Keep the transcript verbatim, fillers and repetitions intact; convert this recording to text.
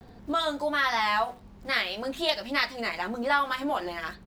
มึงกูมาแล้วไหนมึงเคลียร์กับพี่นัทถึงไหนแล้วมึงเล่ามาให้หมดเลยนะ